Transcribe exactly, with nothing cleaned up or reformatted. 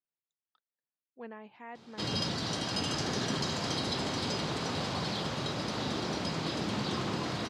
When I had my